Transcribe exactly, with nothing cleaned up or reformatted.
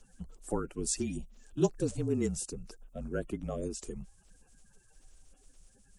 for it was he, looked at him an instant, and recognized him.